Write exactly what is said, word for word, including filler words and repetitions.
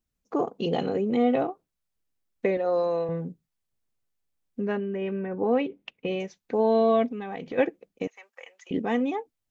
y gano dinero, pero donde me voy es por Nueva York, es en Pensilvania.